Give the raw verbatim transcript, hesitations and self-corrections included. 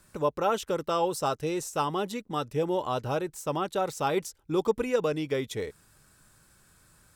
વપરાશકર્તાઓ સાથે સામાજિક માધ્યમો આધારિત સમાચાર સાઇટ્સ લોકપ્રિય બની ગઈ છે.